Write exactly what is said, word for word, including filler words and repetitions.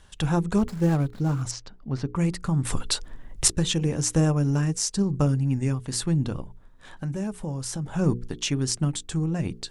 To have got there at last was a great comfort, especially as there were lights still burning in the office window, and therefore some hope that she was not too late